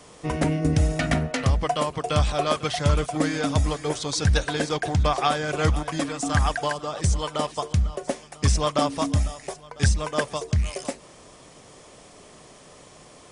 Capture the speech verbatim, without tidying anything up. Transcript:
نابا حلابة شارف ويا هبلا نورسو سدح ليدا كودا عايا راقو دينا ساعة بادا إسلا دافا إسلا دافا إسلا دافا